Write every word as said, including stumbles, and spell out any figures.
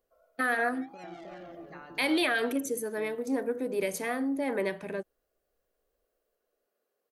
Ah, ancora, ancora non in e Italia. lì anche c'è stata mia cugina proprio di recente, me ne ha parlato